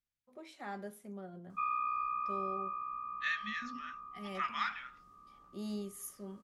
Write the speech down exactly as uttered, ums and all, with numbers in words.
Puxada a semana. Tô. É mesmo, é? No É, trabalho? isso.